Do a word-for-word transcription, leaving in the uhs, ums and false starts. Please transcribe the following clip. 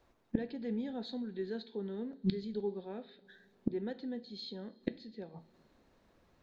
L'Académie rassemble des astronomes, des hydrographes, des mathématiciens, et cetera.